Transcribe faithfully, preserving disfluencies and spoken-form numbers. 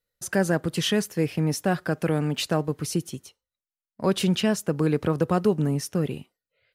рассказы о путешествиях и местах, которые он мечтал бы посетить. Очень часто были правдоподобные истории.